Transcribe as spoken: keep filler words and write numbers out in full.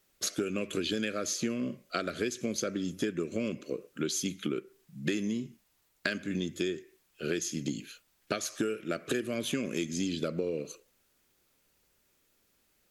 Parce que notre génération a la responsabilité de rompre le cycle déni, impunité, récidive. Parce que la prévention exige d'abord